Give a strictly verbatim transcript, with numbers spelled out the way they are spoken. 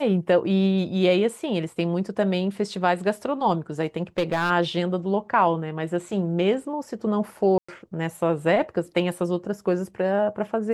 É, então, e, e aí, assim, eles têm muito também festivais gastronômicos, aí tem que pegar a agenda do local, né? Mas, assim, mesmo se tu não for nessas épocas, tem essas outras coisas para para fazer